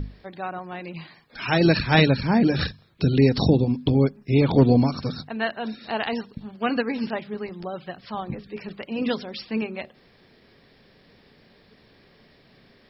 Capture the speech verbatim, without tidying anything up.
Lord God Almighty. Heilig, heilig, heilig. De leert God om, de Heer God almachtig. And that, um, and I, one of the reasons I really love that song is because the angels are singing it.